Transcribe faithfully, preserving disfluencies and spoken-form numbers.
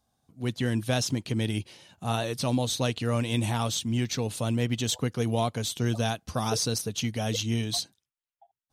with your investment committee. Uh, it's almost like your own in-house mutual fund. Maybe just quickly walk us through that process that you guys use.